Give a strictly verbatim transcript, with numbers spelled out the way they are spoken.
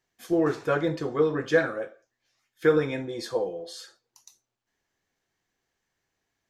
Floors dug into will regenerate, filling in these holes.